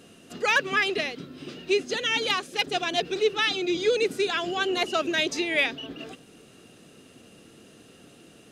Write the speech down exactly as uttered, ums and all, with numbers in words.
broad-minded. He's generally acceptable and a believer in the unity and oneness of Nigeria.